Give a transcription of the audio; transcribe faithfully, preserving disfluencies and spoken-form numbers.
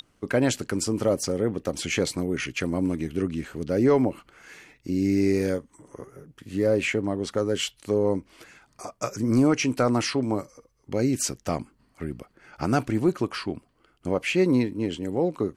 Конечно, концентрация рыбы там существенно выше, чем во многих других водоемах. И я еще могу сказать, что не очень-то она шума боится там, рыба. Она привыкла к шуму. Но вообще Нижняя Волга